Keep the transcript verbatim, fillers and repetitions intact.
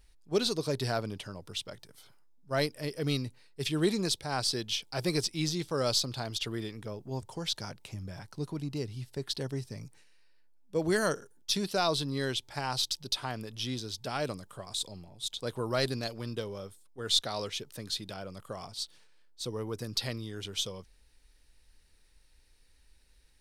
what does it look like to have an eternal perspective, right? I, I mean, if you're reading this passage, I think it's easy for us sometimes to read it and go, well, of course God came back. Look what he did. He fixed everything. But we're two thousand years past the time that Jesus died on the cross almost. Like we're right in that window of where scholarship thinks he died on the cross. So we're within ten years or so of